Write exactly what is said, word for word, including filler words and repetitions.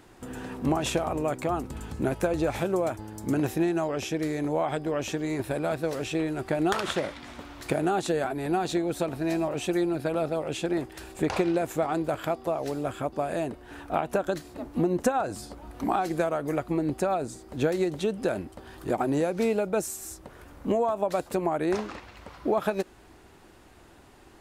ما شاء الله كان نتائجه حلوة من اثنين وعشرين واحد وعشرين ثلاثة وعشرين كناشة كناشة يعني ناشة يوصل اثنين وعشرين وثلاثة وعشرين في كل لفة عنده خطأ ولا خطأين. أعتقد ممتاز، ما أقدر أقول لك ممتاز، جيد جدا. يعني يبي له بس مواظبة تمارين واخذ